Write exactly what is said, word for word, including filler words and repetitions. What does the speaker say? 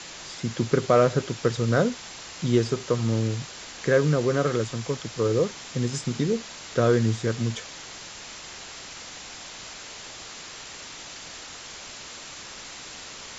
si tú preparas a tu personal y eso tomó crear una buena relación con tu proveedor, en ese sentido, te va a beneficiar mucho.